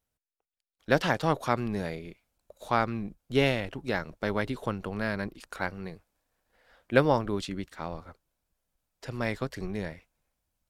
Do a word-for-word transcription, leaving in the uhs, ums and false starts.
แล้วถ่ายทอดความเหนื่อยความแย่ทุกอย่างไปไว้ที่คนตรงหน้านั้นอีกครั้งหนึ่งแล้วมองดูชีวิตเขาอะครับทำไมเขาถึงเหนื่อย